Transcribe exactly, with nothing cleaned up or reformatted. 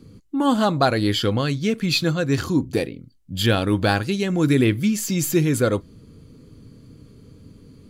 ما هم برای شما یه پیشنهاد خوب داریم. جارو برقی مدل وی سی سه هزار